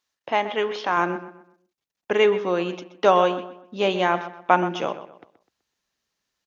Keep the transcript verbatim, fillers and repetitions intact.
Penrhyw Llan, Briwfwyd, Doi, Ieuaf, Banjo.